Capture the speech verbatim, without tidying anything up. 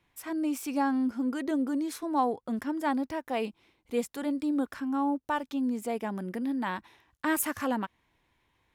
साननै सिगां होंगो दोंगोनि समाव ओंखाम जानो थाखाय रेस्टुरेन्टनि मोखाङाव पार्किंनि जायगा मोनगोन होन्ना आसा खालामा।